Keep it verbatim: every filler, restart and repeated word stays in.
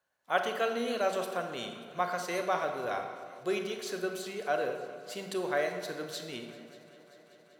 आथिखालनि राजस्थाननि माखासे बाहागोआ वैदिक सोदोमस्रि आरो सिन्धु हायेन सोदोमस्रिनि